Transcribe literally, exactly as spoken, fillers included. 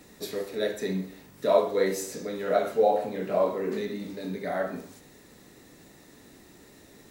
For collecting dog waste when you're out walking your dog, or maybe even in the garden.